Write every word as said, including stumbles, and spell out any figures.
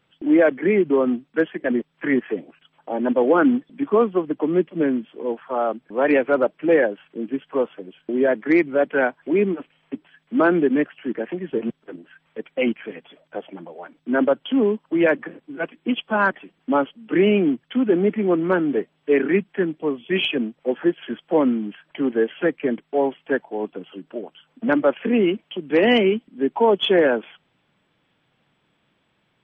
We agreed on basically three things. Uh, number one, because of the commitments of uh, various other players in this process, we agreed that uh, we must meet Monday next week, I think it's the eleventh, at eight thirty. That's number one. Number two, we agreed that each party must bring to the meeting on Monday a written position of its response to the second all stakeholders report. Number three, today the co-chairs